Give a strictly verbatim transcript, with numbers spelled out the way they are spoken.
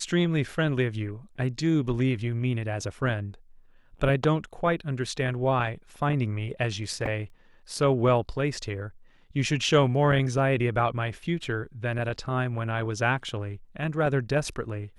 Extremely friendly of you. I do believe you mean it as a friend. But I don't quite understand why, finding me, as you say, so well placed here, you should show more anxiety about my future than at a time when I was actually, and rather desperately,